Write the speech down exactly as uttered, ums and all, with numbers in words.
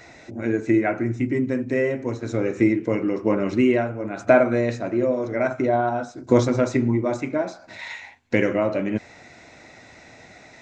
Es decir, al principio intenté, pues eso, decir pues los buenos días, buenas tardes, adiós, gracias, cosas así muy básicas, pero claro, también